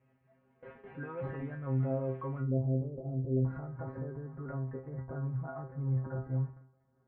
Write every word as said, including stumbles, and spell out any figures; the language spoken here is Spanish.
Luego sería nombrado como embajador ante la Santa Sede durante esta misma administración.